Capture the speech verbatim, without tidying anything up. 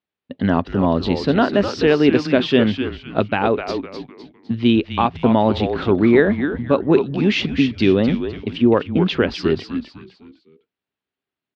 in ophthalmology. So not necessarily a discussion about the ophthalmology career, but what you should be doing if you are interested